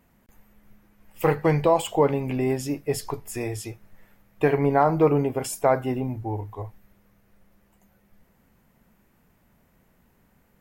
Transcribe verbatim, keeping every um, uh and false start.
Frequentò scuole inglesi e scozzesi, terminando all'Università di Edimburgo.